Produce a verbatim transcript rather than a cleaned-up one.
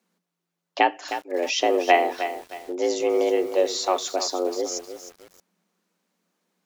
quatre. Le chêne vert, dix-huit mille deux cent soixante-dix.